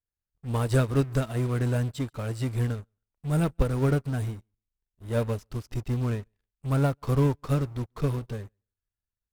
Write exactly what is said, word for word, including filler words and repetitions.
माझ्या वृद्ध आईवडिलांची काळजी घेणं मला परवडत नाही या वस्तुस्थितीमुळे मला खरोखर दुःख होतंय.